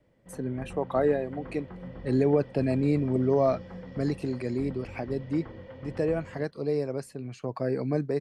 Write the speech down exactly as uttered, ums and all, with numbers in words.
بس اللي مش واقعية هي ممكن اللي هو التنانين واللي هو ملك الجليد والحاجات دي. دي تقريبا حاجات قليلة بس اللي مش واقعية، أمال بقية